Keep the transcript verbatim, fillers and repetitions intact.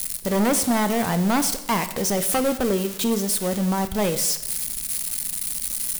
But in this matter I must act as I fully believe Jesus would in my place.